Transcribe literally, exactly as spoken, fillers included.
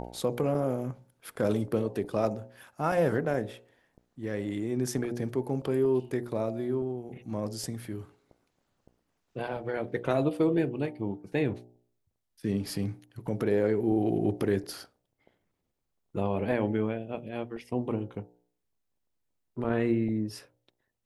só pra ficar limpando o teclado. Ah, é verdade. E aí, nesse meio tempo, eu comprei o teclado e o mouse sem fio. Ah, verdade, o teclado foi o mesmo, né? Que eu que eu tenho. Sim, sim. Eu comprei o, o preto. Da hora. É, o meu é, a- é a versão branca. Mas.